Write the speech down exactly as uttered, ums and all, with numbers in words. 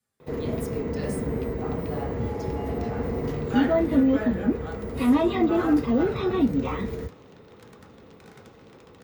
Jetzt gibt es Wandern. 이번 정류소는 장안현대공사원 상하입니다.